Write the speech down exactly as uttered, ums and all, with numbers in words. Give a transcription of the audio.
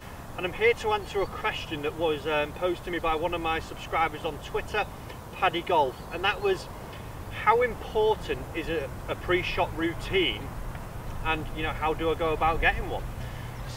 and I'm here to answer a question that was um, posed to me by one of my subscribers on Twitter, Paddy Golf, and that was, how important is a, a pre-shot routine, and you know, how do I go about getting one?